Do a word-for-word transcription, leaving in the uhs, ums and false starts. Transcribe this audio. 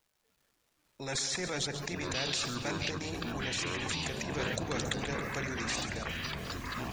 Les seves activitats van tenir una significativa cobertura periodística.